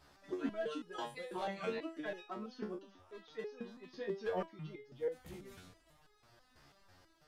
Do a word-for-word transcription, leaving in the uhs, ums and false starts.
When I mentioned it, like, I looked at it, I'm listening, what the f it's, it's, it's, it's an R P G, it's a J R P G game.